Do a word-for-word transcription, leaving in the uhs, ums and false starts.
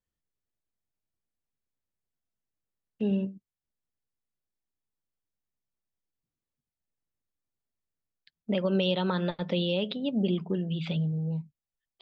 हुँ। देखो, मेरा मानना तो ये है कि ये बिल्कुल भी सही नहीं है।